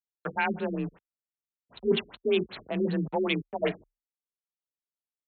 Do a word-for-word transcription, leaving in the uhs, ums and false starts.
hasn't switched seats and isn't voting twice.